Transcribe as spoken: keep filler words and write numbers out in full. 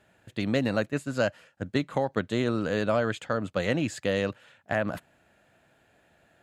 fifty million. Like, this is a, a big corporate deal in Irish terms by any scale. Um,